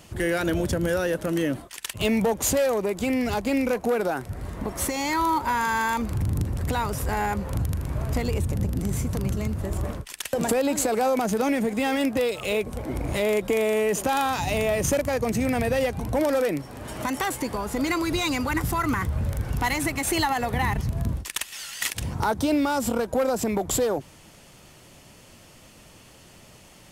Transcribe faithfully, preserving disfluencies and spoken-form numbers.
Que gane muchas medallas también. En boxeo, ¿de quién, a quién recuerda? Boxeo a uh, Klaus, uh, Félix, es que te, necesito mis lentes. Félix Salgado Macedonio, efectivamente, eh, eh, que está eh, cerca de conseguir una medalla. ¿Cómo lo ven? Fantástico, se mira muy bien, en buena forma. Parece que sí la va a lograr. ¿A quién más recuerdas en boxeo?